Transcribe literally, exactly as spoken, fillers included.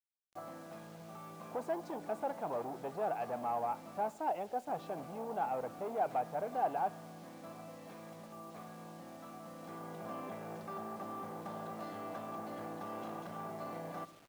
Kusancin ƙasar Kamaru da jihar Adamawa ta sa 'yan ƙasashen biyu na auratayya ba tare da la'akari